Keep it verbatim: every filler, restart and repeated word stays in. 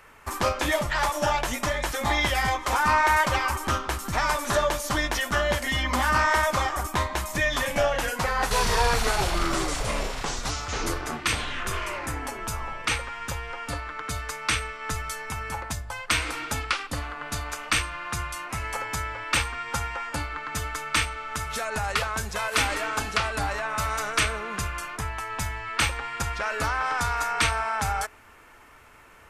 You have what it takes to be a father. I'm so sweet, you baby mama. Still you know you're not gonna Jalayan, Jalayan, Jalayan, Jalayan.